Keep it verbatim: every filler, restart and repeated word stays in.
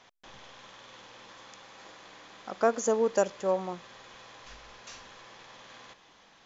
а как зовут артема